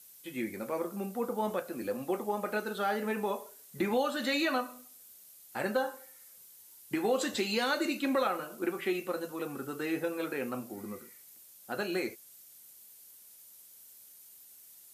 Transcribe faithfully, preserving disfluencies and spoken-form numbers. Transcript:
ജീവിക്കുന്നത്. അപ്പോൾ അവർക്ക് മുമ്പോട്ട് പോകാൻ പറ്റുന്നില്ല. മുമ്പോട്ട് പോകാൻ പറ്റാത്തൊരു സാഹചര്യം വരുമ്പോൾ ഡിവോഴ്സ് ചെയ്യണം. അതെന്താ? ഡിവോഴ്സ് ചെയ്യാതിരിക്കുമ്പോഴാണ് ഒരുപക്ഷെ ഈ പറഞ്ഞതുപോലെ മൃതദേഹങ്ങളുടെ എണ്ണം കൂടുന്നത്. അതല്ലേ